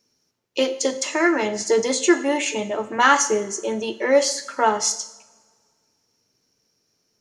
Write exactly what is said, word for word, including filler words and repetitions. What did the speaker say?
It determines the distribution of masses in the Earth's crust.